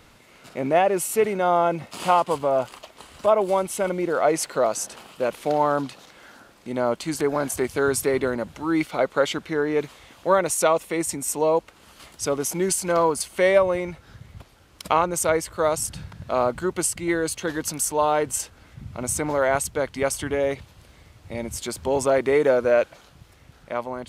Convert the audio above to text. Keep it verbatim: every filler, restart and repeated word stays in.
And that is sitting on top of a about a one centimeter ice crust that formed, you know, Tuesday, Wednesday, Thursday during a brief high pressure period. We're on a south facing slope, so this new snow is failing on this ice crust. A group of skiers triggered some slides on a similar aspect yesterday, and it's just bullseye data that avalanche